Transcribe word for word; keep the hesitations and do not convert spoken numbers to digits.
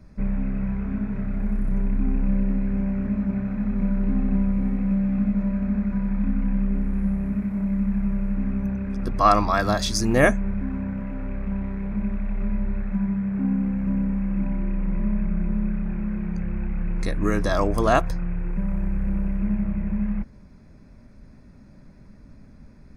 Put the bottom eyelashes in there. Get rid of that overlap.